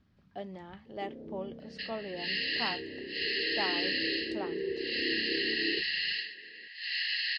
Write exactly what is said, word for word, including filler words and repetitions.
Yna, Lerpwl, ysgolion, parc, dail, plant.